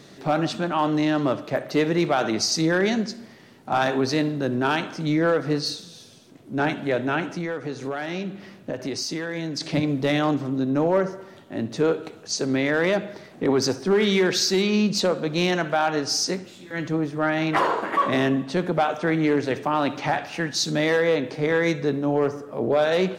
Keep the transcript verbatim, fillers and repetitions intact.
punishment on them of captivity by the Assyrians. Uh, it was in the ninth year of his ninth, yeah, ninth year of his reign that the Assyrians came down from the north and took Samaria. It was a three-year siege, so it began about his sixth year into his reign and took about three years. They finally captured Samaria and carried the north away.